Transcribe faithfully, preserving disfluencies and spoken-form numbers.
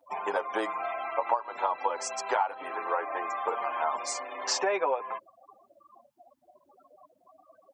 in a big apartment complex, it's got to be the right thing to put in the house. Stego,